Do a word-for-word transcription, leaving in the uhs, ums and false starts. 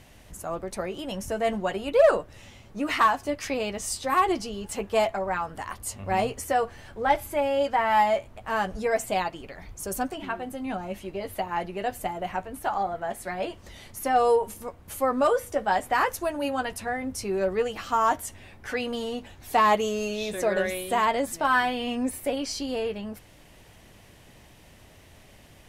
celebratory eating. So then what do you do? You have to create a strategy to get around that, mm-hmm. right? So let's say that um, you're a sad eater. So something happens in your life, you get sad, you get upset, it happens to all of us, right? So for, for most of us, that's when we want to turn to a really hot, creamy, fatty, sugary, sort of satisfying, yeah. satiating